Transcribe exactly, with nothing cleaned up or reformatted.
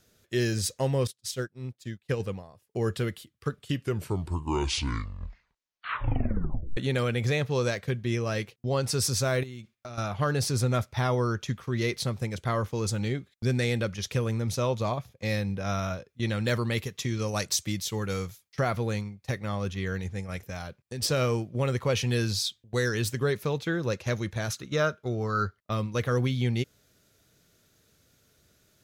is almost certain to kill them off or to keep, keep them from progressing. You know, an example of that could be like once a society uh, harnesses enough power to create something as powerful as a nuke, then they end up just killing themselves off and, uh, you know, never make it to the light speed sort of traveling technology or anything like that. And so one of the question is, where is the Great Filter? Like, have we passed it yet? Or um, like, are we unique?